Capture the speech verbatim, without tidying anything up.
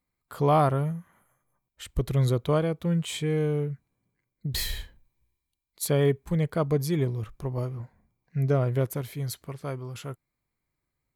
clară și pătrunzătoare, atunci pf, ți-ai pune capăt zilelor, probabil. Da, viața ar fi insuportabilă, așa.